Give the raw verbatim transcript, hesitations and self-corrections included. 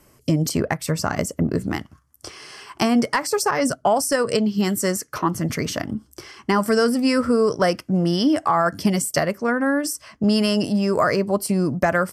into exercise and movement. And exercise also enhances concentration. Now, for those of you who, like me, are kinesthetic learners, meaning you are able to better